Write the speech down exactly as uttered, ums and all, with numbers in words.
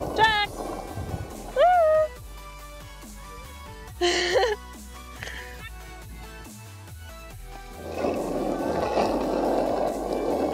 Jack!